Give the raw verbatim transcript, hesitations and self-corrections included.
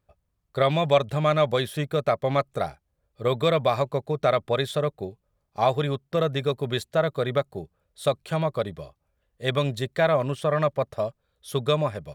କ୍ରମବର୍ଦ୍ଧମାନ ବୈଶ୍ୱିକ ତାପମାତ୍ରା ରୋଗର ବାହକକୁ ତା'ର ପରିସରକୁ ଆହୁରି ଉତ୍ତର ଦିଗକୁ ବିସ୍ତାର କରିବାକୁ ସକ୍ଷମ କରିବ ଏବଂ ଜିକାର ଅନୁସରଣ ପଥ ସୁଗମ ହେବ ।